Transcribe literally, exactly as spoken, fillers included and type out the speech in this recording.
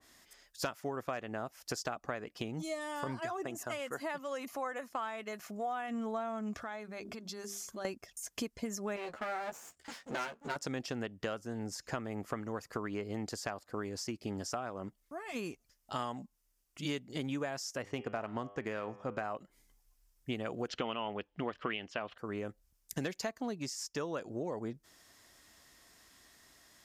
It's not fortified enough to stop Private King yeah, from I wouldn't say comfort. It's heavily fortified if one lone private could just, like, skip his way across. Not not to mention the dozens coming from North Korea into South Korea seeking asylum. Right. Um, it, and you asked, I think, about a month ago about, you know, what's going on with North Korea and South Korea. And they're technically still at war. We...